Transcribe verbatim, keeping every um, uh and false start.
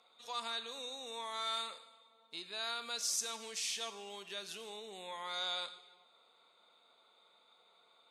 هلوعا إذا مسه الشر جزوعا